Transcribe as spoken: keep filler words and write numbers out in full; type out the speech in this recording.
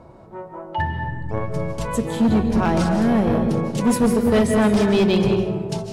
It's a cutie pie, no. This was the first time you're meeting